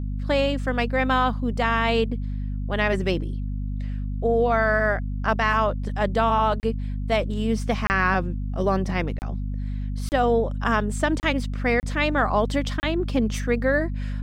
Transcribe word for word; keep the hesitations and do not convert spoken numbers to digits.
play for my grandma who died when I was a baby, or about a dog that you used to have a long time ago. So um, sometimes prayer time or altar time can trigger